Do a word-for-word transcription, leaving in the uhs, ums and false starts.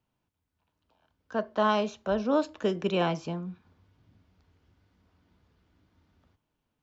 катаюсь по жесткой грязи